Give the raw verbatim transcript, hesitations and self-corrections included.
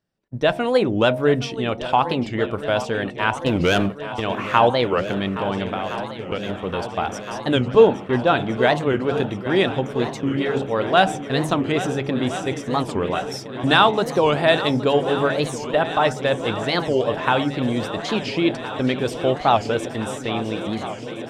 Definitely leverage, you know, talking to your professor and asking them, you know, how they recommend going about learning for those classes. And then boom, you're done. You graduated with a degree in hopefully two years or less, and in some cases it can be six months or less. Now let's go ahead and go over a step-by-step example of how you can use the cheat sheet to make this whole process insanely easy.